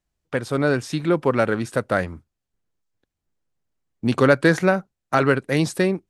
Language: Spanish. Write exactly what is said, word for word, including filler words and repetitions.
Persona del siglo por la revista Time. Nikola Tesla, Albert Einstein